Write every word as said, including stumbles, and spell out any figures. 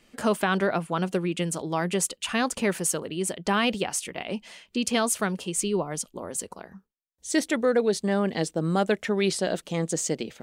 co-founder of one of the region's largest childcare facilities, died yesterday. Details from K C U R's Laura Ziegler. Sister Berta was known as the Mother Teresa of Kansas City for